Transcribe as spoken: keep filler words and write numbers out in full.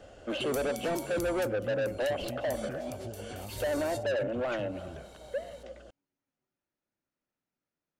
You should have jumped in the river, but a boss caught her. Stand out there in line.